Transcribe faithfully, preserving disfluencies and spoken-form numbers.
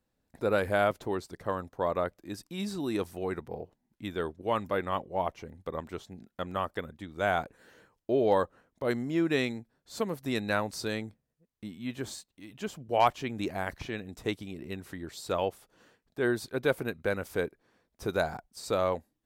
that I have towards the current product is easily avoidable. Either one, by not watching, but I'm just, I'm not going to do that, or by muting some of the announcing. You just, just watching the action and taking it in for yourself, there's a definite benefit to that. So